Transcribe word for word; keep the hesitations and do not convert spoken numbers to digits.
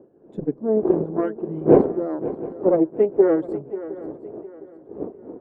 to the grant and the marketing as well. But I think there are some